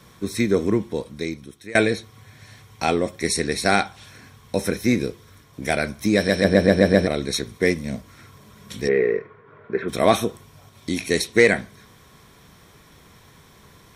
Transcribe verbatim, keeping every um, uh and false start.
reducido grupo de industriales a los que se les ha ofrecido garantías para el desempeño de, de su trabajo y que esperan